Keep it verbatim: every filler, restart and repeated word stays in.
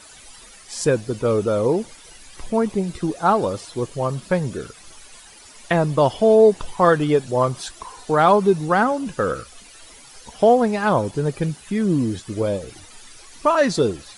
said the Dodo, pointing to Alice with one finger. And the whole party at once crowded round her, calling out in a confused way, "Prizes!